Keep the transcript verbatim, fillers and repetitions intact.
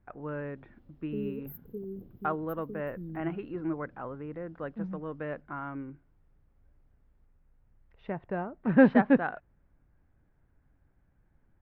would be a little bit, and I hate using the word elevated, like just mm-hmm. a little bit um, chefed up. Chefed up.